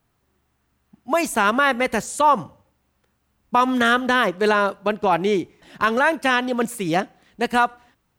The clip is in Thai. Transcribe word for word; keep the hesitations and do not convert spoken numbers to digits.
ไม่สามารถแม้แต่ซ่อมปั๊มน้ำได้เวลาวันก่อนนี่อ่างล้างจานนี่มันเสียนะครับ